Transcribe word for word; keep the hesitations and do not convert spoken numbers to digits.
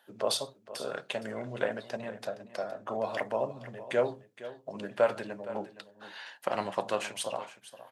اتبسط كام يوم، والأيام التانية أنت أنت جوه هربان من الجو ومن البرد اللي موجود، فأنا ما أفضلش بصراحة.